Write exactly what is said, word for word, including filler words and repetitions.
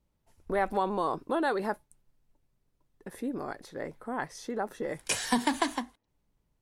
We have one more. Well, no, we have a few more, actually. Christ, she loves you.